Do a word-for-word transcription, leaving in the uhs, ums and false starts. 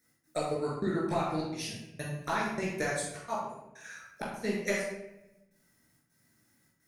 of the recruiter population. And I think that's a problem. I think if